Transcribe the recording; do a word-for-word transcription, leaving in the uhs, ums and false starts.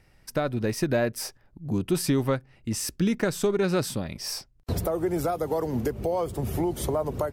Estado das cidades, Guto Silva, explica sobre as ações. Está organizado agora um depósito, um fluxo lá no Parque